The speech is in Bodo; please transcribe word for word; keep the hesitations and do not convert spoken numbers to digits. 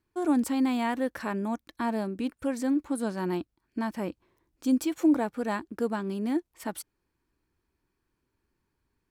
रनसायनाया रोखा न'ट आरो बिटफोरजों फज'जानाय, नाथाय दिन्थिफुंग्राफोरा गोबाङैनो साबसिन।